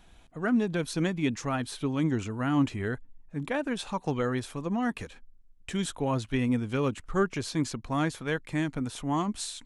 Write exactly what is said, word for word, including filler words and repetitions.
A remnant of some Indian tribes still lingers around here and gathers huckleberries for the market. Two squaws being in the village purchasing supplies for their camp in the swamps,